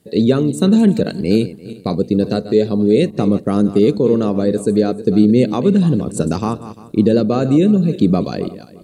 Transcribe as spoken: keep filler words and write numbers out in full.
යම් සඳහන් කරන්නේ පවතින තත්ත්වය හමුවේ තම ප්‍රාන්තයේ කොරෝනා වෛරස ව්‍යාප්ත වීමේ අවධානමක් සඳහා ඉඩ ලබා දිය නොහැකි බවයි.